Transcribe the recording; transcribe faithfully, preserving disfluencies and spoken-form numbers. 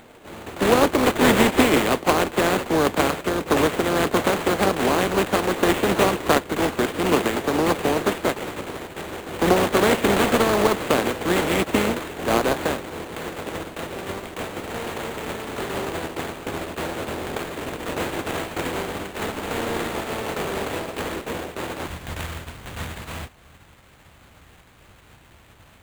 Welcome to three G P, a podcast where a pastor, parishioner, and professor have lively conversations on practical Christian living from a Reformed perspective. For more information, visit our website at three G P dot F M.